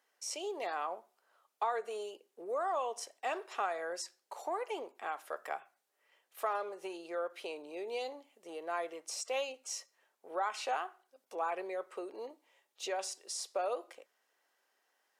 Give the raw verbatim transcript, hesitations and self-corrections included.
See now, are the world's empires courting Africa? From the European Union, the United States, Russia, Vladimir Putin just spoke